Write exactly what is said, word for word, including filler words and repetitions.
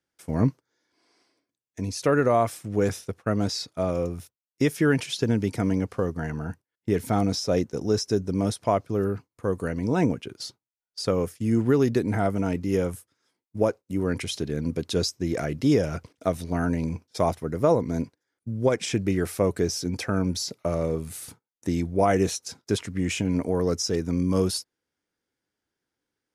for him. And he started off with the premise of, if you're interested in becoming a programmer, he had found a site that listed the most popular programming languages. So if you really didn't have an idea of what you were interested in, but just the idea of learning software development, what should be your focus in terms of the widest distribution, or let's say the most